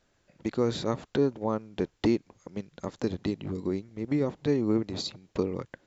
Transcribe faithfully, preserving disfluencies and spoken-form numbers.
because after one the date I mean after the date you are going maybe after you going with simple what